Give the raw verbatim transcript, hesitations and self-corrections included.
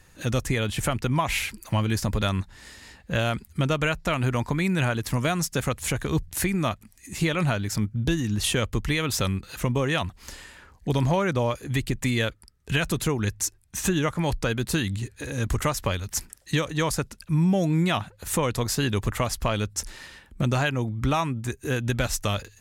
daterad tjugofemte mars om man vill lyssna på den. Men där berättar han hur de kom in i det här lite från vänster för att försöka uppfinna hela den här liksom bilköpupplevelsen från början. Och de har idag, vilket är rätt otroligt, fyra komma åtta i betyg på Trustpilot. Jag, jag har sett många företagssidor på Trustpilot, men det här är nog bland det bästa